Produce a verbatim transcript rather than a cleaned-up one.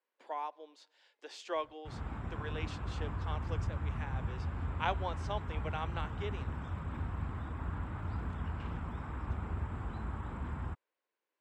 problems, the struggles, the relationship conflicts that we have is, I want something, but I'm not getting it.